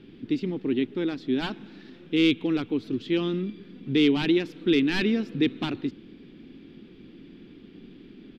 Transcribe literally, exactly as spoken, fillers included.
Importantísimo proyecto de la ciudad, eh, con la construcción de varias plenarias de participación